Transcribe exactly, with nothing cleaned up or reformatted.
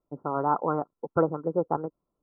eso, ¿verdad? O, o, por ejemplo, si está